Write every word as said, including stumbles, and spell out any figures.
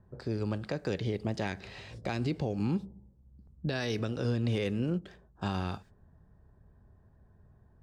คือมันก็เกิดเหตุมาจากการที่ผมได้บังเอิญเห็นอ่า